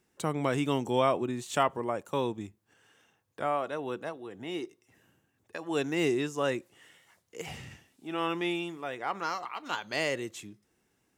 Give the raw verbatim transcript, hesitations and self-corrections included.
Talking about he gonna go out with his chopper like Kobe. Dog, that was that wasn't it. That wasn't it. It's like, you know what I mean? Like I'm not I'm not mad at you.